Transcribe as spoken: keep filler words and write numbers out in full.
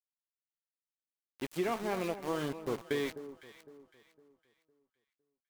If you don't have enough room for big